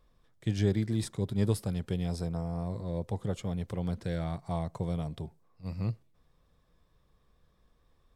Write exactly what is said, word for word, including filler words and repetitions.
keďže Ridley Scott nedostane peniaze na pokračovanie Prometea a Covenantu. Uh-huh.